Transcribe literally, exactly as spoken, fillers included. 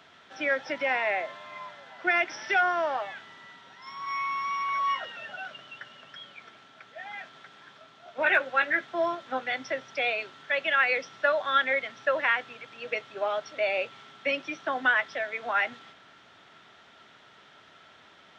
here today. Craig Stoll. What a wonderful, momentous day. Craig and I are so honored and so happy to be with you all today. Thank you so much, everyone.